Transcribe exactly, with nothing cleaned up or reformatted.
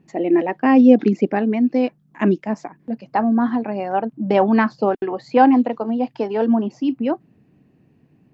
salen a la calle, principalmente a mi casa, los que estamos más alrededor de una solución, entre comillas, que dio el municipio